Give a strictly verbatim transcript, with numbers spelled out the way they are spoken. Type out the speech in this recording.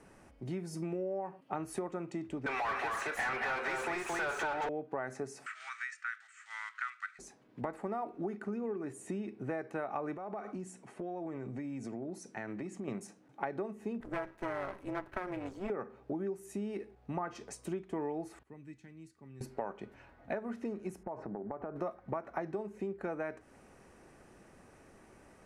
gives more uncertainty to the markets, and uh, this leads uh, to lower prices for this type of uh, companies. But for now, we clearly see that uh, Alibaba is following these rules, and this means I don't think that uh, in upcoming year we will see much stricter rules from the Chinese Communist Party. Everything is possible, but I, do, but I don't think uh, that